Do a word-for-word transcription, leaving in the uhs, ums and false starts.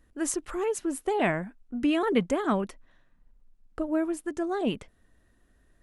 The surprise was there, beyond a doubt. But where was the delight?